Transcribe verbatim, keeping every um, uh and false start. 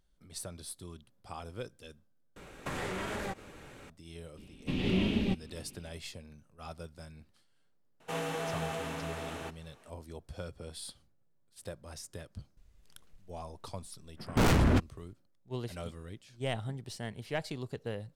misunderstood part of it, the idea of the end and the destination, rather than trying to enjoy every minute of your purpose step by step while constantly trying to improve well, if and overreach. You, yeah, one hundred percent. If you actually look at the